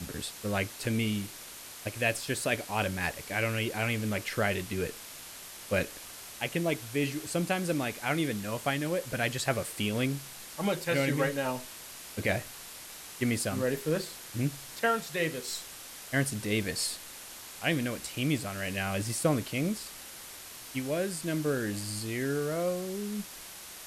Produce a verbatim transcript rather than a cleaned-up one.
numbers, but like to me, like that's just like automatic. I don't know. I don't even like try to do it, but I can like visual. Sometimes I'm like I don't even know if I know it, but I just have a feeling. I'm gonna test you, know you I mean? right now. Okay, give me some. You ready for this? Mm-hmm. Terrence Davis. Terrence Davis. I don't even know what team he's on right now. Is he still on the Kings? He was number zero.